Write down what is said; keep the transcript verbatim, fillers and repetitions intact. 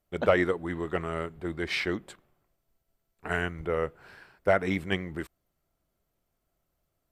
the day that we were going to do this shoot. And uh, that evening before